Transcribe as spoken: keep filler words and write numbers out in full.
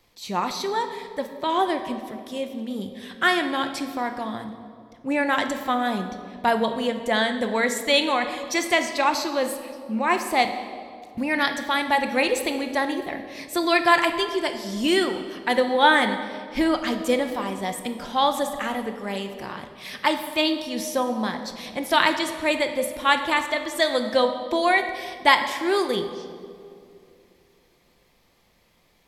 Joshua, the Father can forgive me. I am not too far gone. We are not defined by what we have done, the worst thing, or just as Joshua's wife said, we are not defined by the greatest thing we've done either. So Lord God, I thank you that you are the one who identifies us and calls us out of the grave, God. I thank you so much. And so I just pray that this podcast episode will go forth, that truly